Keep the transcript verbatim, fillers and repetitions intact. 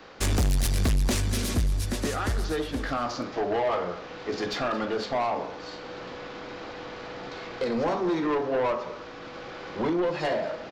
The ionization constant for water is determined as follows. In one liter of water, we will have